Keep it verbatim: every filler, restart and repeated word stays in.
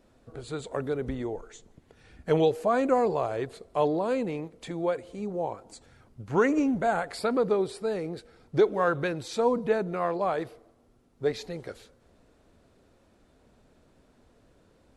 purposes are going to be yours. And we'll find our lives aligning to what He wants, bringing back some of those things that were been so dead in our life, they stinketh.